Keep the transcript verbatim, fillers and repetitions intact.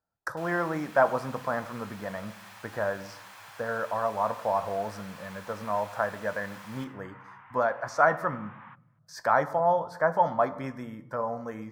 Clearly, that wasn't the plan from the beginning, because there are a lot of plot holes, and, and it doesn't all tie together neatly. But aside from Skyfall, Skyfall might be the, the only